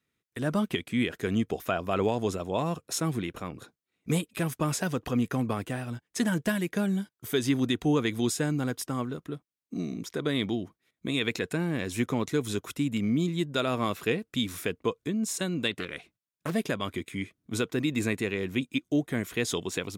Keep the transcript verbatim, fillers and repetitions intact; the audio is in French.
La Banque Q est reconnue pour faire valoir vos avoirs sans vous les prendre. Mais quand vous pensez à votre premier compte bancaire, tu sais, dans le temps à l'école, là, vous faisiez vos dépôts avec vos scènes dans la petite enveloppe. Là. Hum, c'était bien beau. Mais avec le temps, ce vieux compte-là vous a coûté des milliers de dollars en frais, puis vous ne faites pas une scène d'intérêt. Avec la Banque Q, vous obtenez des intérêts élevés et aucun frais sur vos services